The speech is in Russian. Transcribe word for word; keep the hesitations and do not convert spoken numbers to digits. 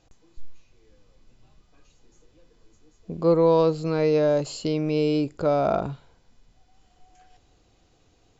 грозная семейка